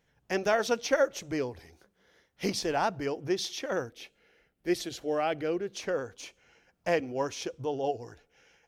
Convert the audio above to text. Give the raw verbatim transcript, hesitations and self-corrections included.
and there's a church building. He said, I built this church. This is where I go to church and worship the Lord.